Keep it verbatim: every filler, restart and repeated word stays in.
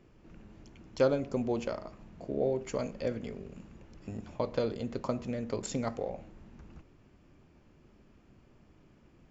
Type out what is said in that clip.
Jalan Kemboja Kuo Chuan Avenue and Hotel InterContinental Singapore